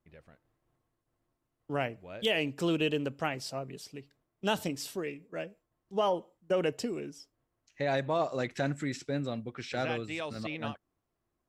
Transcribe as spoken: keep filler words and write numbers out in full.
different. Right. What? Yeah, included in the price, obviously. Nothing's free, right? Well, Dota two is. Hey, I bought like ten free spins on Book of Shadows. Is that D L C not